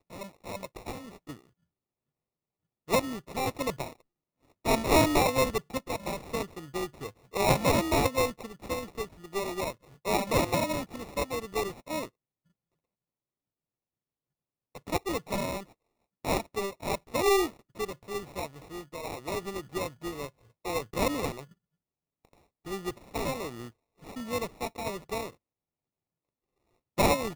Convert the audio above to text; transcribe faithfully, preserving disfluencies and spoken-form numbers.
I'm, I'm opposed to. What are you talking about? I'm on my way to pick up my son from daycare. Or I'm on my way to the train station to go to work. Or I'm on my way to the subway to go to school. A couple of times, after I proved to the police officers that I wasn't a drug dealer or a gun runner, they would follow me to see where the fuck I was going. I was